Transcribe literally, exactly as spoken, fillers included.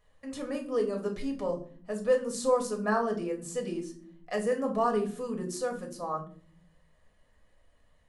Intermingling of the people has been the source of malady in cities, as in the body food it surfeits on.